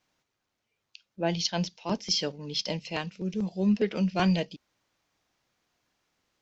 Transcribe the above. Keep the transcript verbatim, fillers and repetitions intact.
Weil die Transportsicherung nicht entfernt wurde, rumpelt und wandert die